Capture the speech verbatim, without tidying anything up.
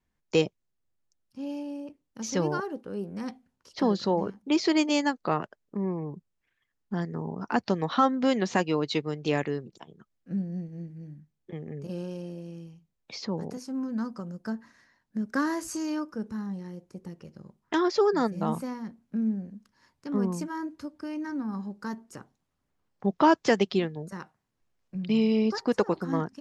て。へえ、あ、それがそう。あるといいね。機そうそう。械がね。で、それでなんか、うん。あの、あとの半分の作業を自分でやるみたいな。うんうんうんうん。うんうん。で、そう。私もなんかむか、昔よくパン焼いてたけど、ああ、そうもう全なんだ。然、うん。でも一うん。番得意なのはホカッチャ。ホカッチャできるの？ホカッチャ。うん。ホええー、作ったカッチャはかん、ことない。